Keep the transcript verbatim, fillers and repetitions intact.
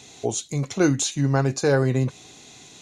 includes humanitarian